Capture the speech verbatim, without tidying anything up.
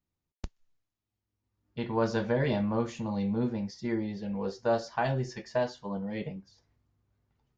It was a very emotionally moving series and was thus highly successful in ratings.